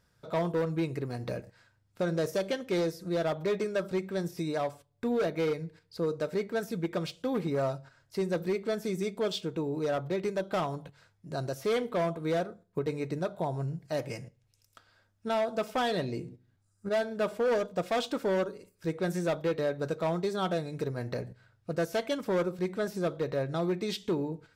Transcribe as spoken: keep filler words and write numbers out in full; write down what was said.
Count won't be incremented. So in the second case, we are updating the frequency of two again. So the frequency becomes two here. Since the frequency is equals to two, we are updating the count. Then the same count, we are putting it in the common again. Now the finally, when the four, the first four frequency is updated, but the count is not incremented. For the second four frequency is updated, now it is two.